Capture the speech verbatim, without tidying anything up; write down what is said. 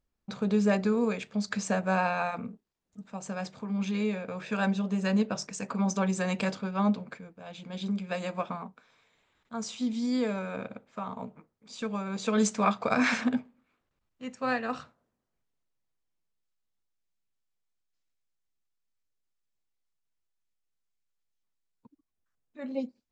Entre deux ados et je pense que ça va, mmh, enfin, ça va se prolonger, heu, au fur et à mesure des années parce que ça commence dans les années quatre-vingts donc heu, bah, j'imagine qu'il va y avoir un un suivi, heu, enfin, sur, heu, sur l'histoire, quoi. Et toi alors? Je l'ai.